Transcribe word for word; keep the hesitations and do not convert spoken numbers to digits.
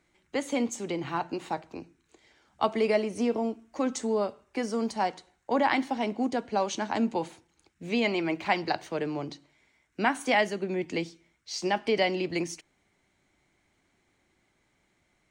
bis hin zu den harten Fakten. Ob Legalisierung, Kultur, Gesundheit oder einfach ein guter Plausch nach einem Buff. Wir nehmen kein Blatt vor den Mund. Mach's dir also gemütlich, schnapp dir deinen Lieblings-